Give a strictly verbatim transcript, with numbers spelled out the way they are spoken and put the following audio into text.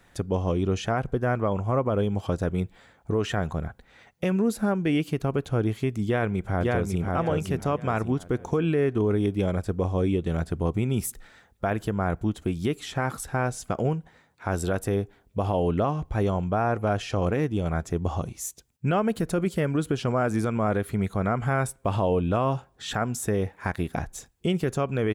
بهایی رو شرح بدن و اونها رو برای مخاطبین روشن کنن. امروز هم به یک کتاب تاریخی دیگر میپردازیم، اما این کتاب مربوط به کل دوره دیانت بهایی یا دیانت بابی نیست، بلکه مربوط به یک شخص هست و اون حضرت بهاءالله پیامبر و شارع دیانت بهایی است. نام کتابی که امروز به شما عزیزان معرفی میکنم هست بهاءالله شمس حقیقت. این کتاب نوشته